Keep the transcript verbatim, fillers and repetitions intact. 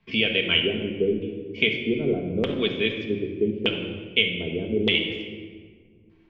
La policía de Miami-Dade gestiona la Northwest Street Station en Miami Lakes.